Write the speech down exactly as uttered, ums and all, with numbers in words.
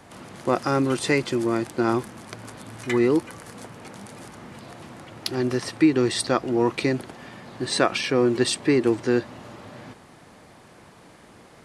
what I'm rotating right now, wheel, and the speedo start working and start showing the speed of the